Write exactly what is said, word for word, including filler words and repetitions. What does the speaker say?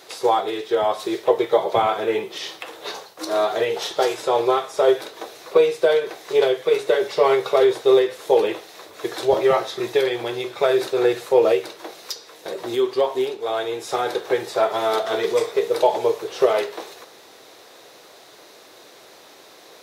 slightly ajar, so you've probably got about an inch, uh, an inch space on that. So please don't, you know, please don't try and close the lid fully, because what you're actually doing when you close the lid fully, uh, you'll drop the ink line inside the printer uh, and it will hit the bottom of the tray.